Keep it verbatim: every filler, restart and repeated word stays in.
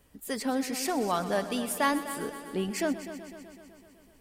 自称是圣王的第三子灵圣。